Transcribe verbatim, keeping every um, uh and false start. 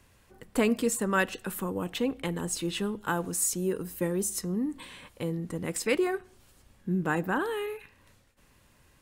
Thank you so much for watching, and as usual, I will see you very soon in the next video. Bye bye!